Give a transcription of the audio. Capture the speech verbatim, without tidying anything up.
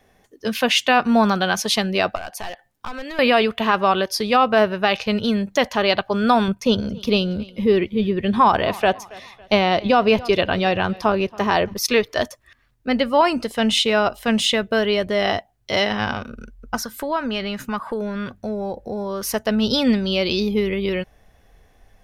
de första månaderna så kände jag bara att så här, ja, men nu har jag gjort det här valet så jag behöver verkligen inte ta reda på någonting kring hur, hur djuren har det. För att eh, jag vet ju redan, jag har redan tagit det här beslutet. Men det var inte förrän jag, förrän jag började eh, alltså få mer information och, och sätta mig in mer i hur djuren